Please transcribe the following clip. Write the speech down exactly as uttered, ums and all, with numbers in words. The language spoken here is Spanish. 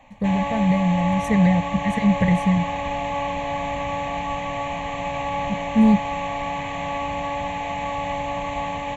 después de pandemia, no sé, me da como esa impresión. Ni